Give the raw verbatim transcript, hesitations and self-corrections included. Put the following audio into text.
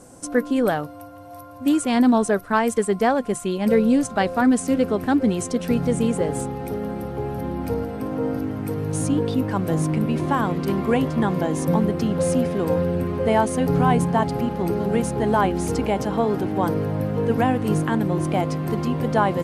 per kilo. These animals are prized as a delicacy and are used by pharmaceutical companies to treat diseases. Sea cucumbers can be found in great numbers on the deep sea floor. They are so prized that people will risk their lives to get a hold of one. The rarer these animals get, the deeper divers